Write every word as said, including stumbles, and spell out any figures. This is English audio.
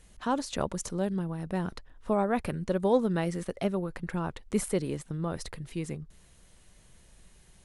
Hardest job was to learn my way about, for I reckon that of all the mazes that ever were contrived, this city is the most confusing.